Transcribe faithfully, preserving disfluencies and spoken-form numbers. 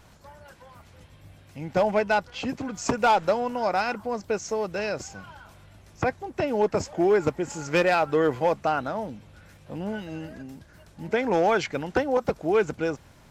Então vai dar título de cidadão honorário pra umas pessoas dessa. Será que não tem outras coisas pra esses vereadores votar, não? Não, não, não tem lógica, não tem outra coisa pra eles